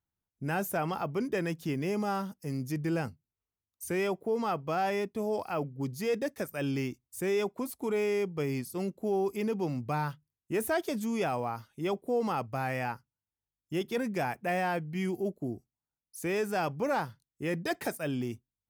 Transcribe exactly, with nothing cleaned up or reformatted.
Na sami abin da nake nema, in ji dilan. Sai ya koma baya ya taho a guje daka tsalle, sai ya kuskure bai tsinko inibin ba. Ya sake juyawa, ya koma baya, ya ƙirga ɗaya, biyu, uku, sai ya zabura ya daka tsalle.